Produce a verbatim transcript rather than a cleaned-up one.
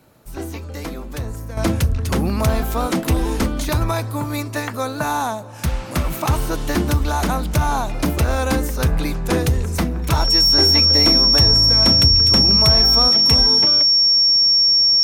Să zic de iubesc, tu m-ai făcut cel mai cu minte golar. Mă fac să te duc la altar, fără să clipez. Îmi place să zic te iubesc, tu m-ai făcut.